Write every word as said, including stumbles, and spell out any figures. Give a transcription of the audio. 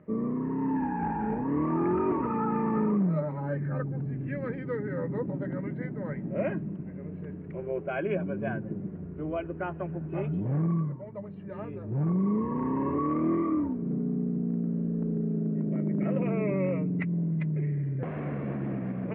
Ai, cara, conseguiu ainda, meu. Não, tô pegando jeito, mãe. Hã? Pegando jeito. Vamos voltar ali, rapaziada? O óleo do carro tá um pouco quente. É bom dar uma esfriada. E... o bagulho tá louco.